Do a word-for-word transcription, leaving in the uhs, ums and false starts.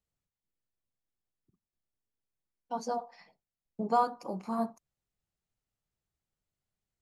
到时候我不知道，我不知道